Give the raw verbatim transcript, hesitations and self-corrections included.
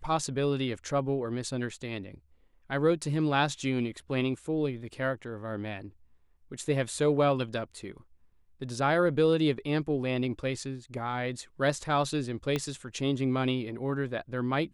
possibility of trouble or misunderstanding. I wrote to him last June explaining fully the character of our men, which they have so well lived up to. The desirability of ample landing places, guides, rest houses, and places for changing money in order that there might